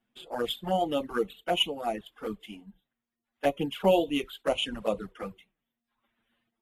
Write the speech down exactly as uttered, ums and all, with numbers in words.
are a small number of specialized proteins that control the expression of other proteins.